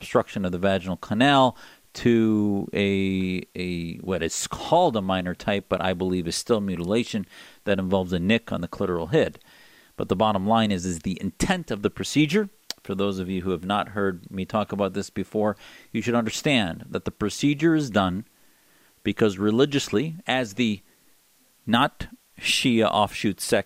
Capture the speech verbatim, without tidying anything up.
obstruction of the vaginal canal to a, a what is called a minor type, but I believe is still mutilation that involves a nick on the clitoral head. But the bottom line is, is the intent of the procedure. For those of you who have not heard me talk about this before, you should understand that the procedure is done because religiously, as the not Shia offshoot sect